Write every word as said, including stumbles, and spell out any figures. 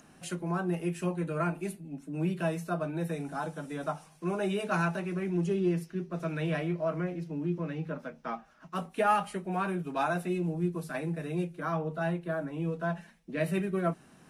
अक्षय कुमार ने एक शो के दौरान इस मूवी का हिस्सा बनने से इनकार कर दिया था। उन्होंने ये कहा था कि भाई मुझे ये स्क्रिप्ट पसंद नहीं आई और मैं इस मूवी को नहीं कर सकता। अब क्या अक्षय कुमार दोबारा से ये मूवी को साइन करेंगे, क्या होता है क्या नहीं होता है, जैसे भी कोई